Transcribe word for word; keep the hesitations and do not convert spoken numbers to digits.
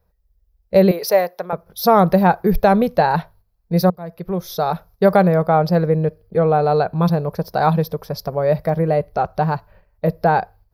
Eli se, että mä saan tehdä yhtään mitään, niin se on kaikki plussaa. Jokainen, joka on selvinnyt jollain lailla masennuksesta tai ahdistuksesta, voi ehkä rileittaa tähän, että